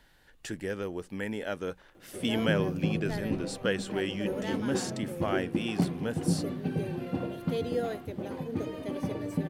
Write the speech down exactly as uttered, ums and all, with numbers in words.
together with many other female leaders in the space, where you demystify these myths.